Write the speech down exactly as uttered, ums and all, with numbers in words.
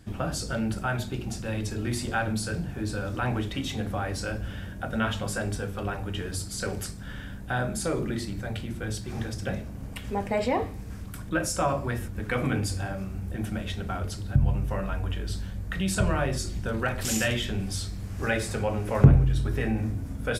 Plus, and I'm speaking today to Lucy Adamson, who's a language teaching advisor at the National Centre for Languages, SILT. Um, so, Lucy, thank you for speaking to us today. My pleasure. Let's start with the government um, information about uh, modern foreign languages. Could you summarise the recommendations related to modern foreign languages within, first